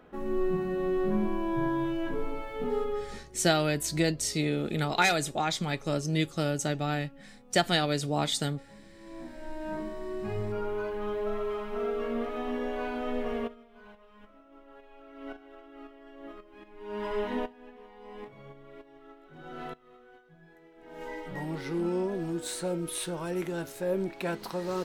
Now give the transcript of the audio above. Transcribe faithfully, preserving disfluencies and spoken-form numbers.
So it's good to, you know, I always wash my clothes, new clothes I buy. Definitely always wash them. Bonjour, nous sommes sur Allegre F M quatre-vingts.